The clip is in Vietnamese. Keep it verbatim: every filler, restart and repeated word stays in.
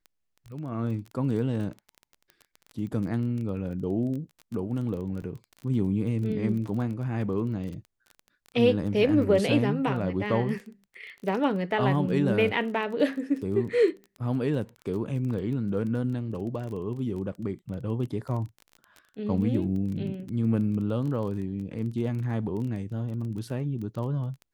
Đúng rồi, có nghĩa là chỉ cần ăn gọi là đủ đủ năng lượng là được. Ví dụ như em Ừm. em cũng ăn có hai bữa một ngày, có nghĩa Ê, là em sẽ thế mà ăn vừa buổi nãy sáng dám với bảo lại người buổi ta tối. dám bảo người ta Ờ, là hông, ý nên là ăn ba bữa. kiểu hông, ý là, kiểu, em nghĩ là đ nên ăn đủ ba bữa, ví dụ đặc biệt là đối với trẻ con. Ừm Còn ví dụ hứm, ừm. như mình mình lớn rồi thì em chỉ ăn hai bữa một ngày thôi, em ăn bữa sáng với bữa tối thôi.